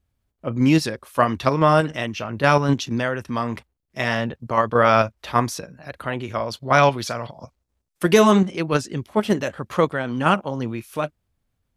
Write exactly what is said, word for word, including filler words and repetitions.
of music from Telemann and John Dowland to Meredith Monk and Barbara Thompson at Carnegie Hall's Weill Recital Hall. For Gillam, it was important that her program not only reflect